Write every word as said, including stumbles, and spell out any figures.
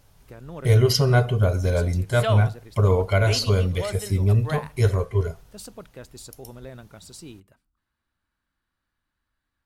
El uso natural de la linterna provocará su envejecimiento y rotura. Tässä podcastissa puhumme Leenan kanssa siitä,